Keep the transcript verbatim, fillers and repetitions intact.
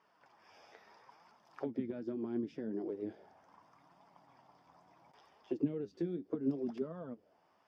Hope you guys don't mind me sharing it with you. Just noticed too, he put an old jar of